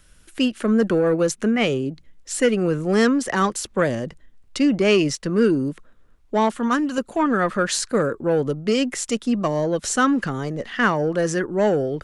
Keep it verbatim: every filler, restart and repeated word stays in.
Feet from the door was the maid, sitting with limbs outspread, too dazed to move, while from under the corner of her skirt rolled a big sticky ball of some kind that howled as it rolled.